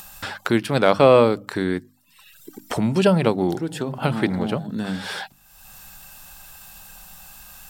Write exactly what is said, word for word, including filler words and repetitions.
그 일종의 나사 그 본부장이라고 그렇죠. 할 수 어, 있는 거죠. 네.